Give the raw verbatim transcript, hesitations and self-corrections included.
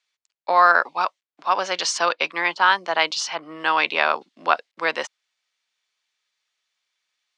Or what what was I just so ignorant on that I just had no idea what where this